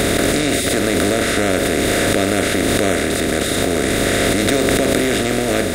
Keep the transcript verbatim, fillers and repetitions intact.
истинной глашатай по нашей пажити мирской, идет по-прежнему один.